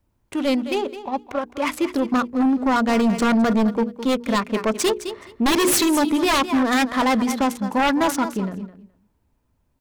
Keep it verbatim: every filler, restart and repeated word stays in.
रेस्टुरेन्टले अप्रत्याशित रूपमा उनको अगाडि जन्मदिनको केक राखेपछि मेरी श्रीमतीले आफ्नो आँखालाई विश्वास गर्न सकिनन्।